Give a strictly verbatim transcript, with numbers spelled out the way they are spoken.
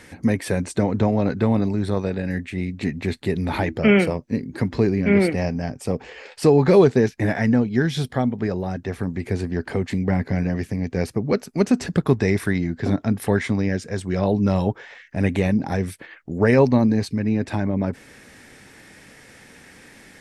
Makes sense. Don't don't want to don't want to lose all that energy j- just getting the hype up. Mm. So completely understand mm. that. So so we'll go with this. And I know yours is probably a lot different because of your coaching background and everything like this. But what's what's a typical day for you? Because unfortunately, as as we all know, and again, I've railed on this many a time on my